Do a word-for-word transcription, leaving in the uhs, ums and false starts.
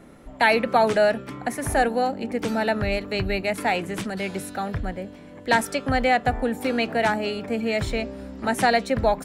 Tied powder असं सर्व इथे तुम्हाला मिळेल वेगवेगळ्या साइजेसमध्ये डिस्काउंटमध्ये. प्लास्टिकमध्ये आता कुल्फी मेकर आहे. इथे हे असे मसाल्याचे बॉक्स